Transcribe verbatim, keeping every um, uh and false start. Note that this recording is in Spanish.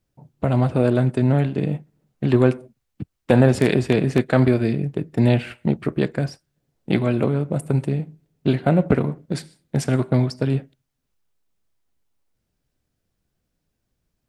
para más adelante, ¿no? El de, el de igual tener ese, ese, ese cambio de, de tener mi propia casa. Igual lo veo bastante lejano, pero es, es algo que me gustaría.